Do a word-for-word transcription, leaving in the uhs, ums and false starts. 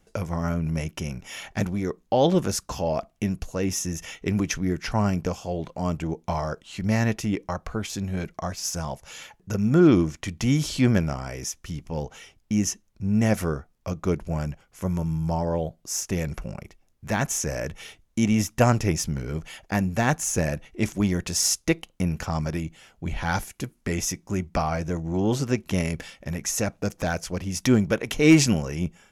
of our own making, and we are all of us caught in places in which we are trying to hold on to our humanity, our personhood, our self. The move to dehumanize people is never a good one from a moral standpoint. That said, it is Dante's move, and that said, if we are to stick in comedy, we have to basically buy the rules of the game and accept that that's what he's doing. But occasionally,